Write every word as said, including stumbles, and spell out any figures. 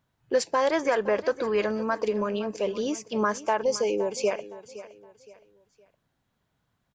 Los padres de Alberto tuvieron un matrimonio infeliz y más tarde se divorciaron.